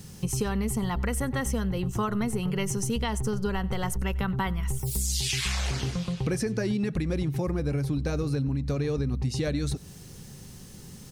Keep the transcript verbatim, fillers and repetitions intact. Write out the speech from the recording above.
Omisiones en la presentación de informes de ingresos y gastos durante las precampañas. Presenta I N E primer informe de resultados del monitoreo de noticiarios